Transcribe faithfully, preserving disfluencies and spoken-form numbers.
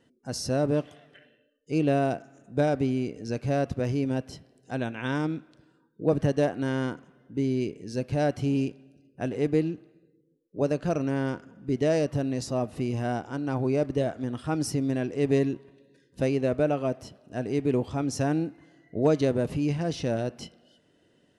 السابق إلى باب زكاة بهيمة الأنعام، وابتدأنا بزكاة الإبل، وذكرنا بداية النصاب فيها أنه يبدأ من خمس من الإبل، فإذا بلغت الإبل خمسا وجب فيها شاة.